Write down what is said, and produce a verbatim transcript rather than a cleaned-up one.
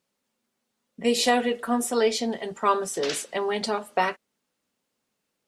They shouted consolation and promises, and went off back